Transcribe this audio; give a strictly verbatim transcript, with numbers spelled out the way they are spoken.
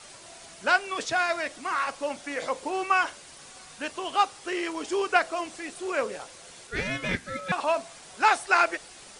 لن نشارك معكم في حكومة لتغطي وجودكم في سوريا. هم لسنا